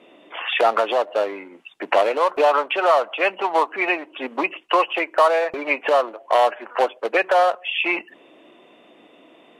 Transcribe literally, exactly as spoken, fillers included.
și angajați ai spitalelor, iar în celălalt centru vor fi redistribuiți toți cei care inițial ar fi fost pe beta și